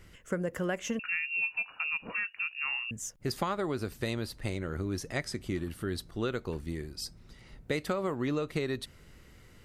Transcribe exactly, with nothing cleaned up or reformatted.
From the collection... His father was a famous painter who was executed for his political views. Beethoven relocated to